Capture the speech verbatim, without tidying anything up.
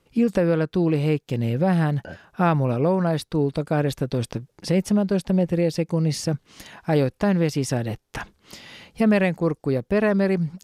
Iltayöllä tuuli heikkenee vähän, aamulla lounaistuulta kaksitoista seitsemäntoista metriä sekunnissa, ajoittain vesisadetta. Ja merenkurkku ja perämeri